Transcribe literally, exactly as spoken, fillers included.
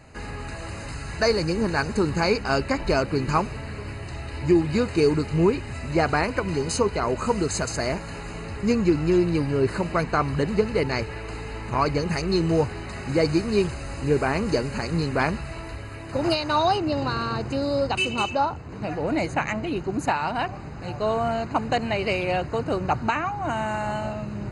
Đây là những hình ảnh thường thấy ở các chợ truyền thống. Dù dưa kiệu được muối và bán trong những xô chậu không được sạch sẽ, nhưng dường như nhiều người không quan tâm đến vấn đề này. Họ vẫn thản nhiên mua, và dĩ nhiên người bán vẫn thản nhiên bán. Cũng nghe nói nhưng mà chưa gặp trường hợp đó. Thời buổi này sao ăn cái gì cũng sợ hết. Thì cô thông tin này thì cô thường đọc báo